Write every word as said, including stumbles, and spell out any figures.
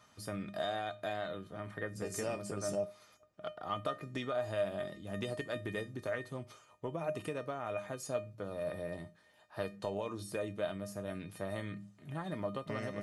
مثلا آه آه فاهم حاجات زي كده بالظبط مثلا. بالظبط. اعتقد دي بقى ه... يعني دي هتبقى البدايات بتاعتهم. وبعد كده بقى على حسب آه، هيتطوروا ازاي بقى مثلا، فاهم؟ يعني الموضوع طبعا هيبقى